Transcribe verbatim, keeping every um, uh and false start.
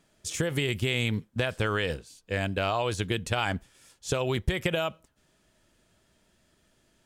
trivia game that there is, and uh, always a good time. So we pick it up.